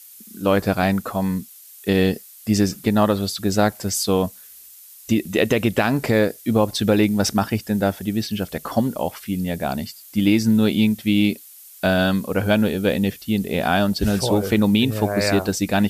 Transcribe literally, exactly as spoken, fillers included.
Leute reinkommen, äh, diese, genau das, was du gesagt hast, so die, der, der Gedanke, überhaupt zu überlegen, was mache ich denn da für die Wissenschaft, der kommt auch vielen ja gar nicht. Die lesen nur irgendwie ähm, oder hören nur über N F T und A I und sind halt Voll. so phänomenfokussiert, ja, ja. dass sie gar nicht